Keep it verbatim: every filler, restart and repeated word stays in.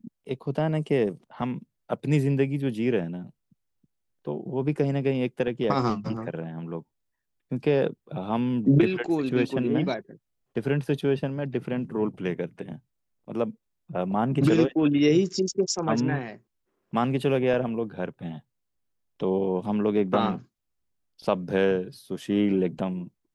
एक होता है ना कि हम अपनी जिंदगी जो जी रहे हैं ना, तो वो भी कहीं ना कहीं एक तरह की हाँ हाँ एक्टिंग ही हाँ, कर रहे हैं हम लोग। क्योंकि हम डिफरेंट बिल्कुल सिचुएशन बिल्कुल यही में बात है। डिफरेंट सिचुएशन में डिफरेंट रोल प्ले करते हैं। मतलब अ, मान के चलो बिल्कुल यही चीज को समझना हम है। मान के चलो कि यार हम लोग घर पे हैं, तो हम लोग एकदम हाँ सभ्य सुशील एकदम